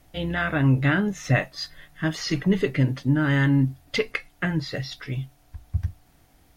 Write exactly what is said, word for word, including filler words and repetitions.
Many Narragansets have significant Niantic ancestry.